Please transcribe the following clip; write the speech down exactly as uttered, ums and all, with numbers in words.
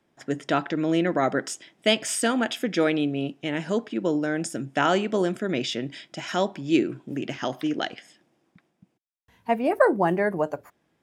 with Doctor Melina Roberts. Thanks so much for joining me, and I hope you will learn some valuable information to help you lead a healthy life. Have you ever wondered what the